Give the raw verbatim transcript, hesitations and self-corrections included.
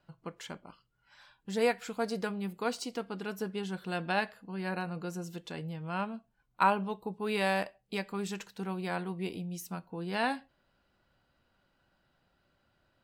potrzebach. Że jak przychodzi do mnie w gości, to po drodze bierze chlebek, bo ja rano go zazwyczaj nie mam, albo kupuje jakąś rzecz, którą ja lubię i mi smakuje.